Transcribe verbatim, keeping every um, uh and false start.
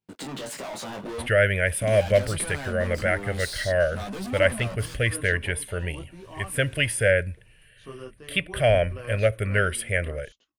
Didn't Jessica also have blue? Driving, I saw a bumper sticker on the back of a car that I think was placed there just for me. It simply said, "Keep calm and let the nurse handle it."